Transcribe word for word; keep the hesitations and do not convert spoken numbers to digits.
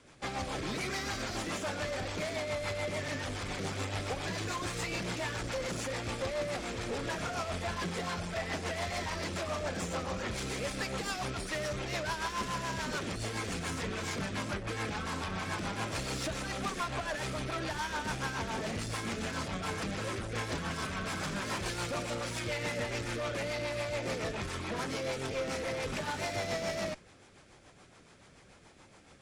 Nadie quiere caer.